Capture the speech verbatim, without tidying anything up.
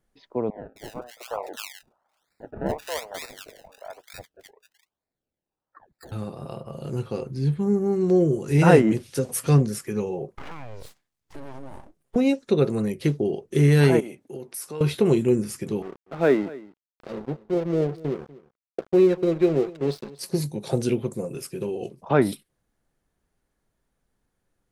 石ころの自分とかを、なんか脳症になるみたいなのがある気がしてて。ああ、なんか自分も は エーアイ めっい、ちゃ使うんですけど、翻訳とかでもね、結構 はい、エーアイ を使う人もいるんですけど、はい、あの僕はもうその翻訳の業務を通してつくづく感じることなんですけど、はい。